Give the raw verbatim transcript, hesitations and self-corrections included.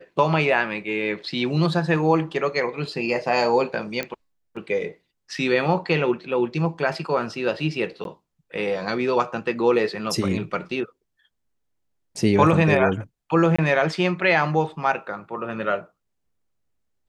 toma y dame, que si uno se hace gol, quiero que el otro enseguida se haga gol también, por- porque si vemos que lo ulti- los últimos clásicos han sido así, ¿cierto? Eh, han habido bastantes goles en, los, en el Sí, partido. sí, Por lo bastante general, gol. por lo general siempre ambos marcan, por lo general.